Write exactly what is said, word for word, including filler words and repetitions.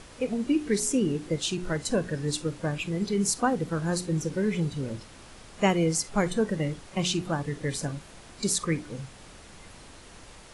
It will be perceived that she partook of this refreshment in spite of her husband's aversion to it, that is, partook of it, as she flattered herself, discreetly.